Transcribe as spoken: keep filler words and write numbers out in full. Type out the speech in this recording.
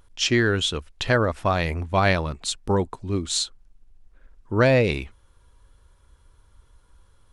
Cheers of terrifying violence broke loose. "Ray!"